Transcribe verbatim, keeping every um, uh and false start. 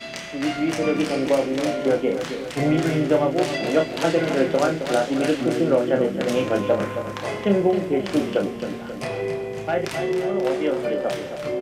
위수력이 전거하고 있는 지역에 독립을 인정하고 무력 파괴를 결정한 블라디미르 푸틴 러시아 대통령의 결정은 침공 개시로 유정했습니다. 파이브는 어제 연설에서